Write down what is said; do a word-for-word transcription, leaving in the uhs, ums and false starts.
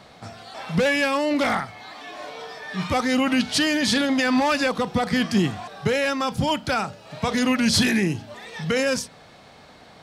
Bei ya unga mpaka irudi chini shilingi mia moja kwa pakiti. Bei ya mafuta mpaka irudi chini. Bei